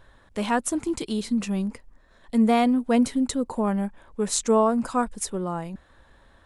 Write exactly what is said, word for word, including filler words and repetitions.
They had something to eat and drink, and then went into a corner where straw and carpets were lying.